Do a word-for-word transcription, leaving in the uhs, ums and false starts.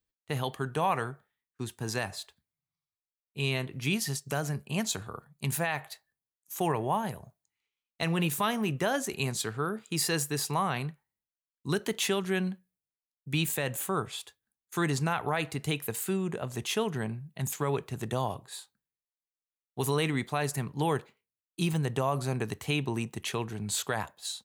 to help her daughter who's possessed. And Jesus doesn't answer her. In fact, for a while. And when he finally does answer her, he says this line, "Let the children be fed first, for it is not right to take the food of the children and throw it to the dogs." Well, the lady replies to him, "Lord, even the dogs under the table eat the children's scraps."